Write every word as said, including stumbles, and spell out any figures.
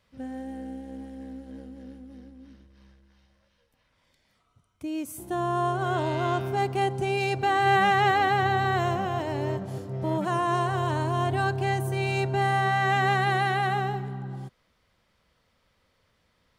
Tiszta feketébe, pohár a kezébe.